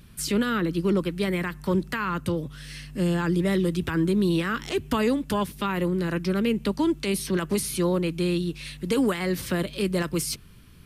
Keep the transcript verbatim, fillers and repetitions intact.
di quello che viene raccontato eh, a livello di pandemia, e poi un po' fare un ragionamento con te sulla questione dei, del welfare e della questione